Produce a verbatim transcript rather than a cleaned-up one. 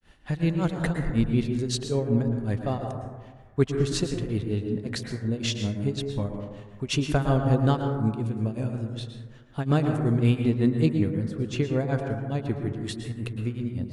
Had he not accompanied me to the store and met my father, which precipitated an explanation on his part, which he found had not been given by others, I might have remained in an ignorance which hereafter might have produced inconvenience.